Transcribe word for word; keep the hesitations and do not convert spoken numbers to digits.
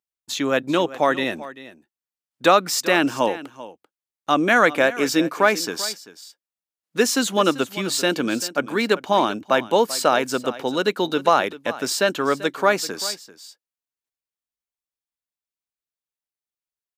you had no part in. Doug Stanhope. America is in crisis. This is one of the few sentiments agreed upon by both sides of the political divide at the center of the crisis.